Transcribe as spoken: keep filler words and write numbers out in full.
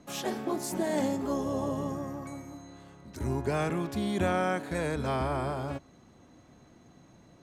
Wszechmocnego. Druga Rut i Rachela.